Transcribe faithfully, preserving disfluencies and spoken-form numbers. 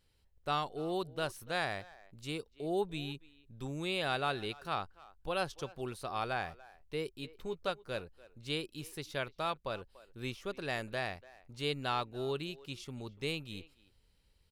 तां ओह् दसदा ऐ जे ओह् बी दुएं आह्‌ला लेखा भ्रश्ट पुलस आह्‌ला ऐ ते इत्थूं तक्कर जे इस शर्ता पर रिश्वत लैंदा ऐ जे नागोरी किश मुद्दें गी